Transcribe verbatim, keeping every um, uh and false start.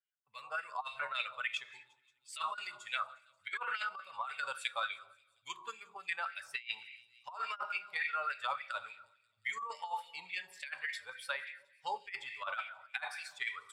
బంగారు ఆభరణాల పరీక్షకు సంబంధించిన వివరణాత్మక మార్గదర్శకాలు, గుర్తింపు పొందిన అసెయింగ్, హాల్ మార్కింగ్ కేంద్రాల జాబితాను bureau of Indian standards website home page ద్వారా యాక్సెస్ చేయవచ్చు.